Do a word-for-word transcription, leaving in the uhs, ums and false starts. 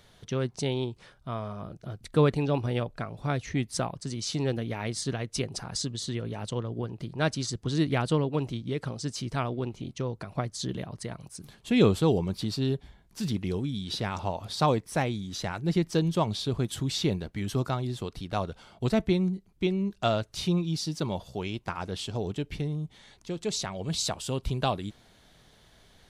就会建议呃呃各位听众朋友赶快去找自己信任的牙医师来检查是不是有牙周的问题。那即使不是牙周的问题，也可能是其他的问题，就赶快治疗这样子。所以有时候我们其实自己留意一下，稍微在意一下那些症状是会出现的。比如说刚刚医师所提到的，我在边边呃听医师这么回答的时候，我就偏就就想我们小时候听到的一